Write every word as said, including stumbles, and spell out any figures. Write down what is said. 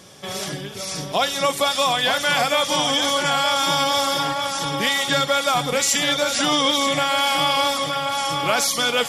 آی رفقای مهربونم دیگه به لب رسیده جونم رسم